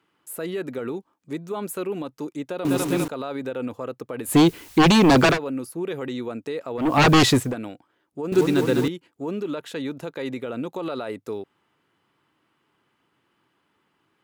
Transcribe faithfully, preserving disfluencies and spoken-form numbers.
ಸಯ್ಯದ್ಗಳು, ವಿದ್ವಾಂಸರು ಮತ್ತು ಇತರ ಮುಸ್ಲಿಂ ಕಲಾವಿದರನ್ನು ಹೊರತುಪಡಿಸಿ ಇಡೀ ನಗರವನ್ನು ಸೂರೆ ಹೊಡೆಯುವಂತೆ ಅವನು ಆದೇಶಿಸಿದನು. ಒಂದು ದಿನದಲ್ಲಿ ಒಂದು ಲಕ್ಷ ಯುದ್ಧ ಕೈದಿಗಳನ್ನು ಕೊಲ್ಲಲಾಯಿತು.